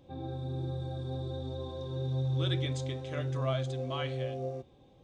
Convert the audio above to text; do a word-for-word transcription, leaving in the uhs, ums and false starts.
Litigants get characterized in my head